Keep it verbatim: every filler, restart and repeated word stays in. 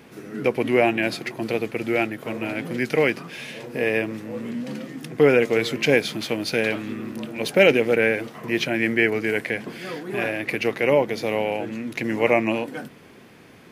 dopo due anni, adesso c'è un contratto per due anni con, con Detroit, e poi vedere cosa è successo. Insomma, se lo spero di avere dieci anni di N B A, vuol dire che, eh, che giocherò, che, sarò, che mi vorranno